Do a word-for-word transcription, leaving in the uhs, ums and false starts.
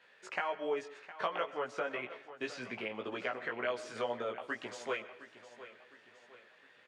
Cowboys coming up on Sunday. This is the game of the week. I don't care what else is on the freaking slate.